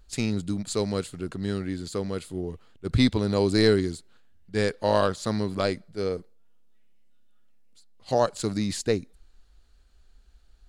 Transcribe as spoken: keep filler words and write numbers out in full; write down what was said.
teams do so much for the communities and so much for the people in those areas that are some of like the hearts of these states.